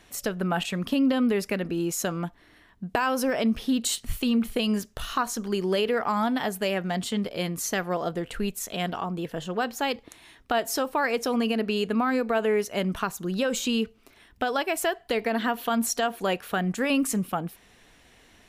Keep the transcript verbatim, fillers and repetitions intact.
of the Mushroom Kingdom. There's going to be some Bowser and Peach themed things possibly later on, as they have mentioned in several of their tweets and on the official website. But so far, it's only going to be the Mario Brothers and possibly Yoshi. But like I said, they're going to have fun stuff like fun drinks and fun